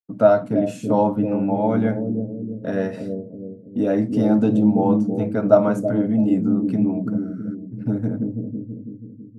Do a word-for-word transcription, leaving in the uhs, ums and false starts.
tá aquele chove e não molha, é, e aí quem anda de moto tem que andar mais prevenido do que nunca.